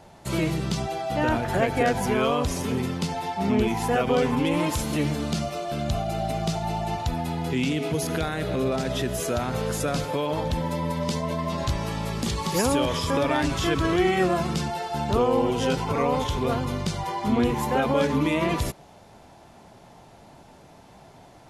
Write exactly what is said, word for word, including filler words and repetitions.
Так хотят звезды, мы с тобой вместе. И пускай плачет саксофон. Все, что раньше было, то уже в прошлом. Мы с тобой вместе.